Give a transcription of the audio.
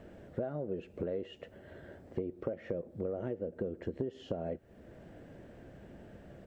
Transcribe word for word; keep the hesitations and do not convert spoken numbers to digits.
valve is placed, the pressure will either go to this side